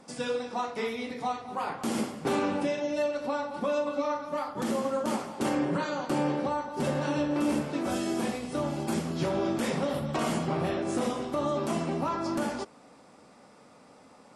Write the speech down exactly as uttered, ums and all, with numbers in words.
Seven o'clock, eight o'clock, rock. Ten, eleven o'clock, twelve o'clock, rock. We're gonna rock round the clock tonight. The bang bang's on, join me, huh? I had some fun. Hot scratch.